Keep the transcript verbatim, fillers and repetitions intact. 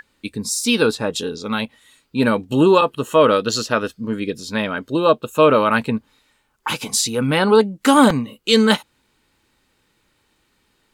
You can see those hedges. And I, you know, blew up the photo. This is how this movie gets its name. I blew up the photo, and I can, I can see a man with a gun in the